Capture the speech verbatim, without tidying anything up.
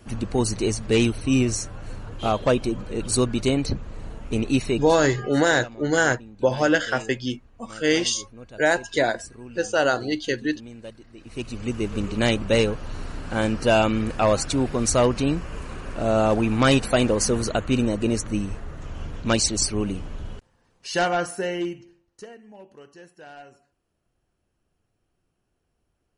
The deposit as bail fees are quite exorbitant. In effect, وای اومد اومد با حال خفگی آخیش رد کرد پسرم یک کبریت. Effectively they've been denied bail and um, I was still consulting. Uh, we might find ourselves appealing against the magistrate's ruling. Shara said ten more protesters